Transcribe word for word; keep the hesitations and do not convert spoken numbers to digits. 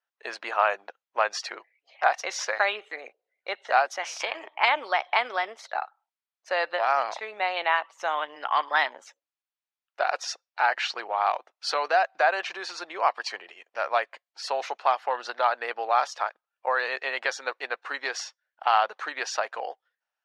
is behind Lens two. That's it's insane. crazy. It's That's insane. And, and Lens stuff. So the wow. two main apps on, on Lens. That's actually wild. So that, that introduces a new opportunity that like social platforms did not enable last time, or in, in, I guess in the in the previous uh, the previous cycle,